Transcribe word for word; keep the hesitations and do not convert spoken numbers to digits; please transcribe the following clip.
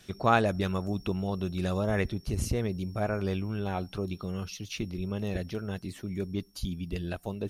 il quale abbiamo avuto modo di lavorare tutti assieme, di imparare l'un l'altro, di conoscerci e di rimanere aggiornati sugli obiettivi della fondazione